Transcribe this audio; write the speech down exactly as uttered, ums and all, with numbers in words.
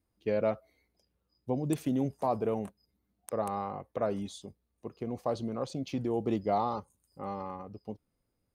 que era, vamos definir um padrão para isso, porque não faz o menor sentido eu obrigar, a, do ponto